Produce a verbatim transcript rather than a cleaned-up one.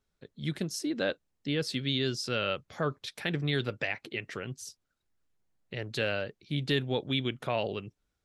you can see that the S U V is uh, parked kind of near the back entrance. And uh, he did what we would call an